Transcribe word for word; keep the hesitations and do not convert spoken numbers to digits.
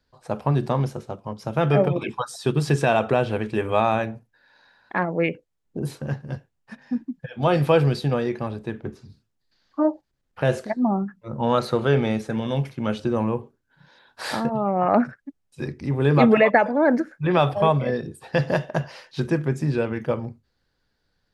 Ça prend du temps, mais ça s'apprend. Ça fait un peu Ah peur des oui. fois, surtout si c'est à la plage avec les vagues. Ah oui. Moi, une fois, je me suis noyé quand j'étais petit. Oh, Presque. vraiment. On m'a sauvé, mais c'est mon oncle qui m'a jeté dans l'eau. Oh, C'est- Il voulait il voulait m'apprendre. t'apprendre. Il voulait m'apprendre, Ok. mais j'étais petit, j'avais comme